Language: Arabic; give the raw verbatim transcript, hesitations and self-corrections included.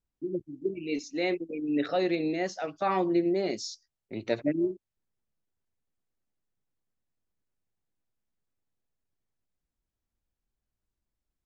في الدين الاسلامي ان خير الناس انفعهم للناس. انت فاهم؟